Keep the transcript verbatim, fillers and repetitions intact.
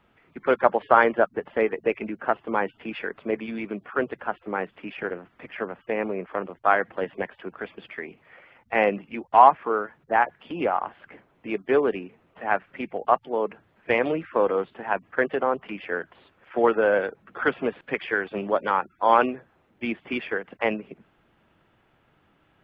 You put a couple signs up that say that they can do customized t-shirts. Maybe you even print a customized t-shirt of a picture of a family in front of a fireplace next to a Christmas tree. And you offer that kiosk the ability to have people upload family photos to have printed on t-shirts for the Christmas pictures and whatnot on these t-shirts. And